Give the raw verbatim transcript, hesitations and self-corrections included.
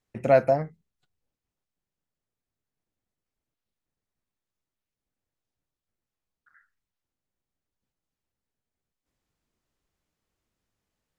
¿Qué trata?